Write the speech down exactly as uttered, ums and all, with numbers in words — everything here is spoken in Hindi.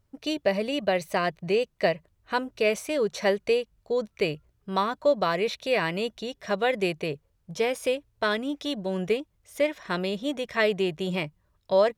की पहली बरसात देखकर, हम कैसे उछलते, कूदते, माँ को बारिश के आने की खबर देते, जैसे, पानी की बूंदें, सिर्फ़ हमें ही दिखाई देती हैं, और